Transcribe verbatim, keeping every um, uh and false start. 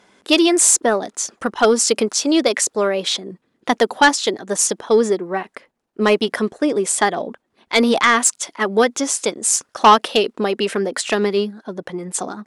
Gideon Spilett proposed to continue the exploration, that the question of the supposed wreck might be completely settled, and he asked at what distance Claw Cape might be from the extremity of the peninsula.